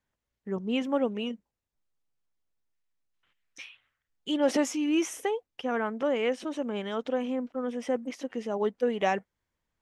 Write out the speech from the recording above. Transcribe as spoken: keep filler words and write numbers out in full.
Lo mismo, lo mismo. Y no sé si viste que hablando de eso, se me viene otro ejemplo, no sé si has visto que se ha vuelto viral